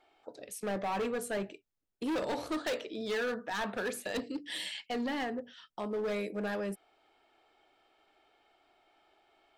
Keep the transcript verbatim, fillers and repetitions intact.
So my body was like, ew, like, you're a bad person. And then on the way, when I was